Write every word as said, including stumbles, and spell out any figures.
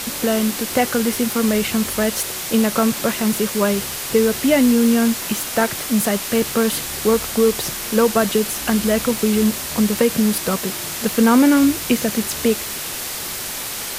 plan to tackle disinformation threats in a comprehensive way. The European Union is stuck inside papers, work groups, low budgets and lack of vision on the fake news topic. The phenomenon is at its peak.